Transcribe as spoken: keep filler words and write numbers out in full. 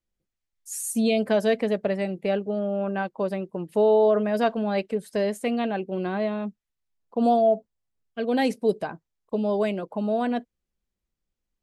Si en caso de que se presente alguna cosa inconforme, o sea, como de que ustedes tengan alguna, como alguna disputa, como bueno, ¿cómo van a